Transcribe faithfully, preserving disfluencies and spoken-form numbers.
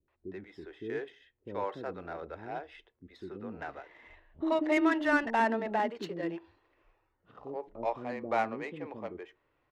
دویست و شش چهارصد و نود و هشت بیست و دو نود. خب پیمان جان، برنامه بعدی چی داریم؟ خب آخرین برنامه‌ای که می‌خوایم بش